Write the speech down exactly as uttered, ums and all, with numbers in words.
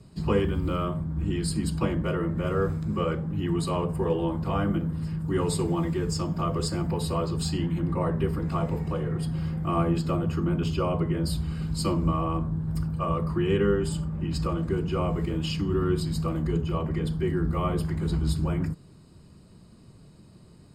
Played and uh, he's he's playing better and better, but he was out for a long time, and we also want to get some type of sample size of seeing him guard different type of players. Uh, he's done a tremendous job against some uh, uh, creators. He's done a good job against shooters. He's done a good job against bigger guys because of his length.